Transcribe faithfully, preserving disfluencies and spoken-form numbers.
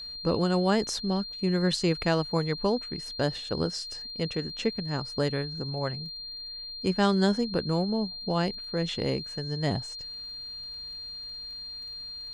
But when a white-smocked University of California poultry specialist entered the chicken house later in the morning, he found nothing but normal, white, fresh eggs in the nest.